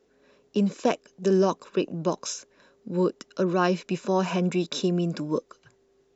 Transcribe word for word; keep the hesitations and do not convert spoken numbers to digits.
in fact the locked red box would arrive before Henry came in to work